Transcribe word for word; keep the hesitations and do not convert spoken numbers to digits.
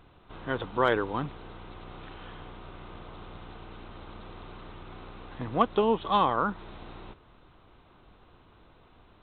There's a brighter one. And what those are